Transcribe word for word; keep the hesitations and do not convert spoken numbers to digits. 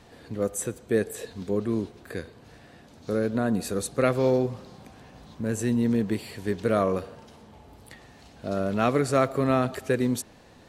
dvacet pět bodů k projednání s rozpravou. Mezi nimi bych vybral návrh zákona, kterým